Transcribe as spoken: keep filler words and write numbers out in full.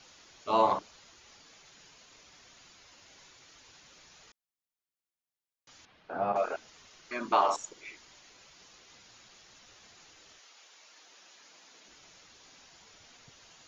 اه. اه لا، ينفع على الصبح.